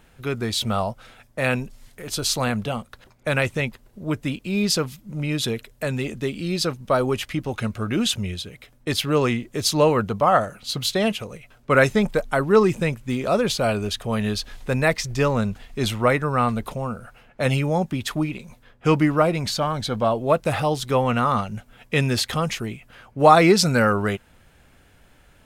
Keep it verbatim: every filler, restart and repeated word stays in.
good they smell, and it's a slam dunk. And I think with the ease of music and the, the ease of by which people can produce music, it's really, it's lowered the bar substantially. But I think that, I really think the other side of this coin is the next Dylan is right around the corner, and he won't be tweeting. He'll be writing songs about what the hell's going on in this country. Why isn't there a radio?